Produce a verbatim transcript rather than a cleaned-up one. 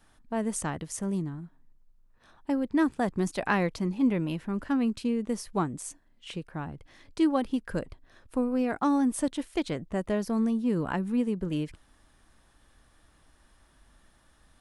by the side of Selina. "I would not let Mister Ireton hinder me from coming to you this once," she cried, "do what he could, for we are all in such a fidget that there's only you, I really believe,